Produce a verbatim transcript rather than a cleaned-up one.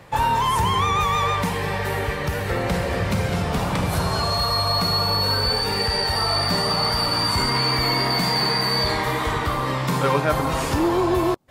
So what happened?